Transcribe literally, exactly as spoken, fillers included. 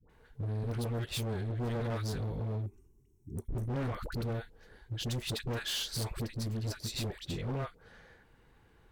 Rozmawialiśmy wiele razy o, o problemach, które rzeczywiście też są w tej cywilizacji śmierci. Ona